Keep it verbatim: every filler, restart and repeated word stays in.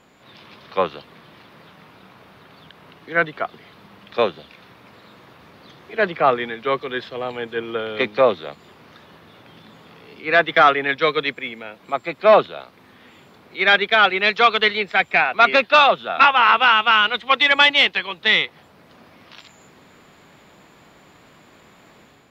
Cosa? I radicali. Cosa? I radicali nel gioco del salame del... Che cosa? I radicali nel gioco di prima. Ma che cosa? I radicali nel gioco degli insaccati. Ma che cosa? Ma va, va, va, non si può dire mai niente con te.